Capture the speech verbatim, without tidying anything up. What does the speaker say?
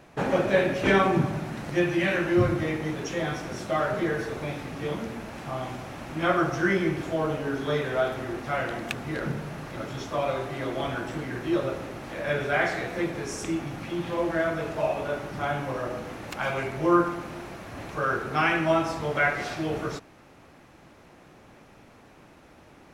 But then Kim did the interview and gave me the chance to start here, so thank you, Kim. Um, never dreamed forty years later I'd be retiring from here. You know, just thought it would be a one or two year deal. It was actually, I think, this C E P program they called it at the time, where I would work for nine months, go back to school for